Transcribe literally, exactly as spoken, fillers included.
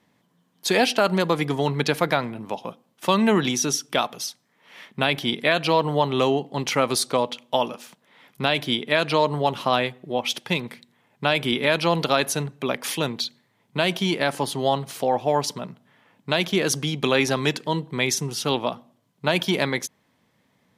Zuerst starten wir aber wie gewohnt mit der vergangenen Woche. Folgende Releases gab es: Nike Air Jordan eins Low und Travis Scott Olive, Nike Air Jordan eins High Washed Pink, Nike Air Jordan dreizehn Black Flint, Nike Air Force One Four Horsemen, Nike S B Blazer mit und Mason Silver, Nike M X